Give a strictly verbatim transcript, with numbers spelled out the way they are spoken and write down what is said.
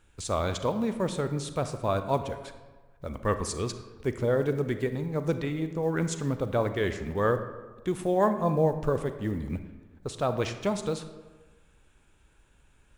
sized only for certain specified objects, and the purposes declared in the beginning of the deed or instrument of delegation were to form a more perfect union, establish justice,